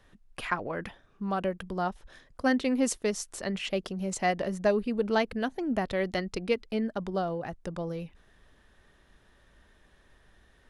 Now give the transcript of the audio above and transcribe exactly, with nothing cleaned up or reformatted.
"Coward," muttered Bluff, clenching his fists and shaking his head as though he would like nothing better than to get in a blow at the bully.